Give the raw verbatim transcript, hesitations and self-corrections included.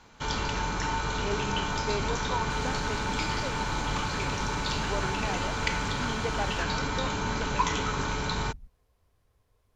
El ministerio consta de quince instituciones subordinadas y un departamento independiente.